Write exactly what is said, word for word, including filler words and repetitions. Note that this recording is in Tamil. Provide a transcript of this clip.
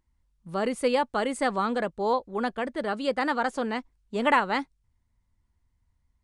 வரிசையா பரிச வாங்குறப்போ உனக்கு அடுத்து ரவியத்தான வர சொன்னேன். எங்கடா அவன்?